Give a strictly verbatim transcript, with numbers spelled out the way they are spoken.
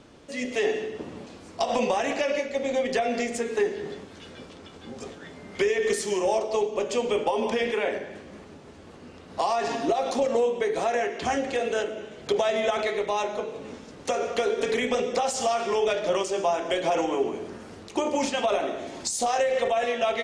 जीते, अब बमबारी करके कभी कभी जंग जीत सकते हैं। बेकसूर औरतों बच्चों पे बम फेंक रहे हैं। आज लाखों लोग बेघर है ठंड के अंदर, कबायली इलाके के बाहर तकरीबन दस लाख लोग आज घरों से बाहर बेघर हुए हुए, कोई पूछने वाला नहीं। सारे कबायली इलाके